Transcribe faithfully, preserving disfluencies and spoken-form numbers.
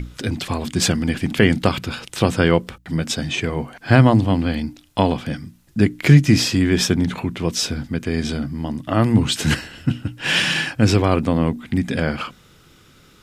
En twaalf december negentien tweeëntachtig trad hij op met zijn show Herman van Veen, All of Him. De critici wisten niet goed wat ze met deze man aan moesten. En ze waren dan ook niet erg